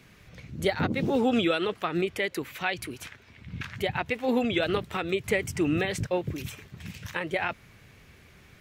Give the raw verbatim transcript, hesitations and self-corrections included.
There are people whom you are not permitted to fight with. There are people whom you are not permitted to mess up with. And there are